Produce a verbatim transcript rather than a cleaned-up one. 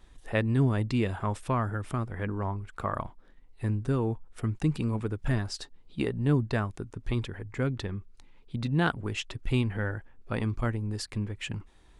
had no idea how far her father had wronged Carl, and though, from thinking over the past, he had no doubt that the painter had drugged him, he did not wish to pain her by imparting this conviction.